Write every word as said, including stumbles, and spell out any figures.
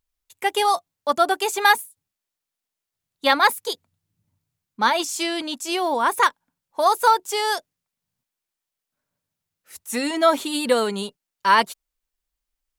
きっかけをお届けします。山好き、毎週日曜朝放送中。普通のヒーローに飽き